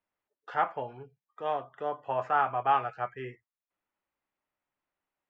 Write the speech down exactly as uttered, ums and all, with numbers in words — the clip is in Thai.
ครับผม ก็ ก็พอทราบมาบ้างแล้วครับพี่